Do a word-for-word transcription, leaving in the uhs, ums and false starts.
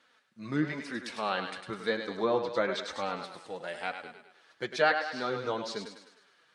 moving through time to prevent the world's greatest crimes before they happen. But Jack's no-nonsense